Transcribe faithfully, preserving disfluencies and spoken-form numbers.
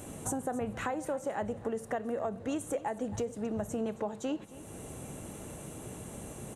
समेत ढाई सौ से अधिक पुलिसकर्मी और बीस से अधिक जेसीबी मशीनें पहुंची।